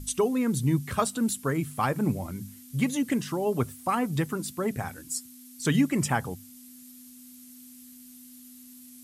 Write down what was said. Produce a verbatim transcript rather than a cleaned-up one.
Stolium's new Custom Spray five in one gives you control with five different spray patterns, so you can tackle